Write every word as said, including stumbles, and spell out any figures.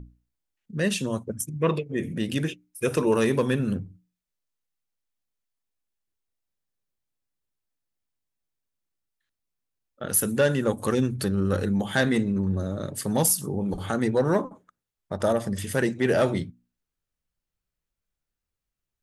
ماشي، ما هو التمثيل برضه بي- بيجيب الشخصيات القريبة منه. صدقني لو قارنت ال- المحامي الم- في مصر والمحامي بره، هتعرف ان في فرق كبير قوي.